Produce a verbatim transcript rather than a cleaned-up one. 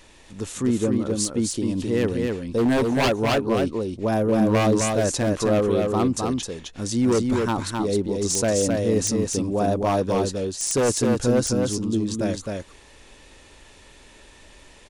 the freedom, the freedom of speaking, speaking and hearing, hearing. They know they quite rightly, rightly wherein lies their temporary, temporary advantage, advantage, as you as would you perhaps, perhaps be able to say and hear something, something whereby those certain, certain persons would lose their